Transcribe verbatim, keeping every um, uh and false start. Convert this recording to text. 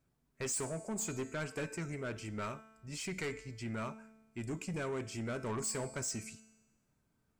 Elle se rencontre sur des plages d'Haterima-jima, d'Ishikaigi-jima et d'Okinawa-jima dans l'océan Pacifique.